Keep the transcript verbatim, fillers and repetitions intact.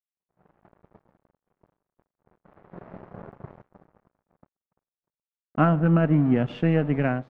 Ave Maria, cheia de graça,